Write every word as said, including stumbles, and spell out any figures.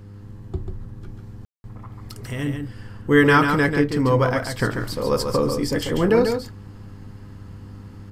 And we are now connected to MobaXterm. So let's close these extra windows.